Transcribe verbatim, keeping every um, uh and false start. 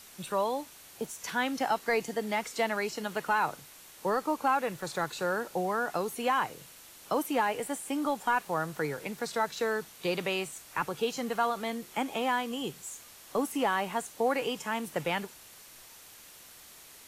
Control, it's time to upgrade to the next generation of the cloud. Oracle Cloud Infrastructure, or O C I. O C I is a single platform for your infrastructure, database, application development, and A I needs. O C I has four to eight times the bandwidth